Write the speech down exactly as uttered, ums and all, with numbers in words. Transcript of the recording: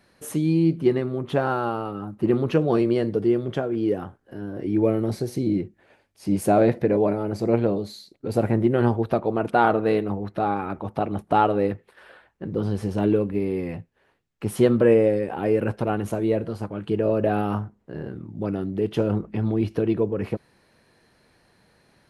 Sí, tiene mucha, tiene mucho movimiento, tiene mucha vida. Eh, y bueno, no sé si, si sabes, pero bueno, a nosotros los, los argentinos nos gusta comer tarde, nos gusta acostarnos tarde. Entonces es algo que, que siempre hay restaurantes abiertos a cualquier hora. Eh, bueno, de hecho es, es muy histórico, por ejemplo.